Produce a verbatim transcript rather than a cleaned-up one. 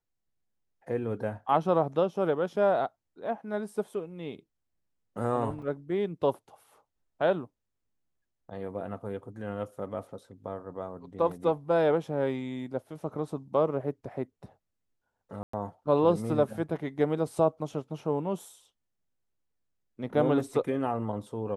حلو ده. عشرة حداشر يا باشا، احنا لسه في سوق النيل، هنقوم اه. راكبين طفطف. حلو. ايوه بقى، انا كنت كنت لنا لفه بقى في راس البر بقى والدنيا الطفطف دي. بقى يا باشا هيلففك راس البر حتة حتة. اه خلصت جميل ده. لفتك الجميلة الساعة اتناشر اتناشر ونص، نقوم نكمل الص... متكلين على المنصورة